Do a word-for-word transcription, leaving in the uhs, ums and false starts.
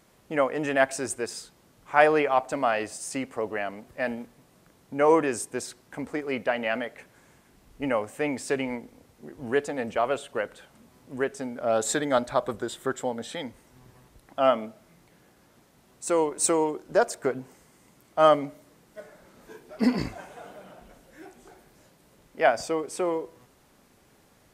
you know, Nginx is this highly optimized C program, and Node is this completely dynamic, you know, thing sitting, written in JavaScript, written, uh, sitting on top of this virtual machine. Um, so, so that's good. Um, yeah, so, so